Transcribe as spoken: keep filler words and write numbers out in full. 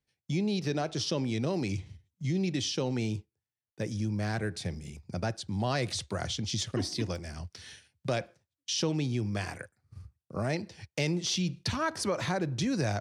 You need to not just show me you know me, you need to show me that you matter to me. Now that's my expression. She's going to steal it now, but show me you matter, right? And she talks about how to do that